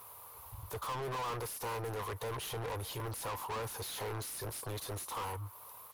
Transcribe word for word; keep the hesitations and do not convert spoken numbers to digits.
The communal understanding of redemption and human self-worth has changed since Newton's time.